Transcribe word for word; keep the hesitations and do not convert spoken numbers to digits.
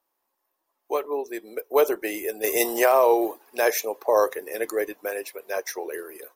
What will the weather be in the Inhao National Park and Integrated Management Natural Area?